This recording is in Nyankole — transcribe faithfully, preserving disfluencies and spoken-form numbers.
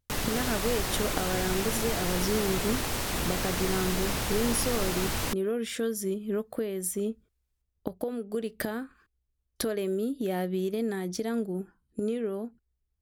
Nahabwekyo abarambuzi abajungu bakagira ngu Rwenzori nirwo rushozi rw'okwezi oku omugurika Toremi yabaire nagira ngu nirwo